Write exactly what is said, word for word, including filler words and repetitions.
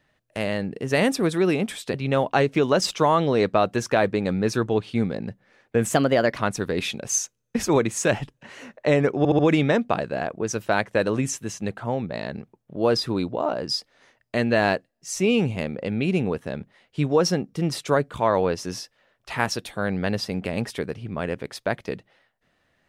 And his answer was really interesting. You know, I feel less strongly about this guy being a miserable human than some of the other conservationists, is what he said. And what he meant by that was the fact that at least this Nacombe man was who he was, and that seeing him and meeting with him, he wasn't didn't strike Carl as this taciturn, menacing gangster that he might have expected.